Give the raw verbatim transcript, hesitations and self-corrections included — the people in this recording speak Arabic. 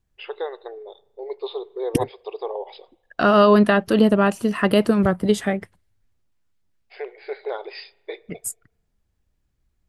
مش فاكر، انا كان امي اتصلت بيا باين في اضطريت اروح صح. اه، وانت قعدت تقولي هتبعتلي الحاجات وما بعتليش حاجه. معلش.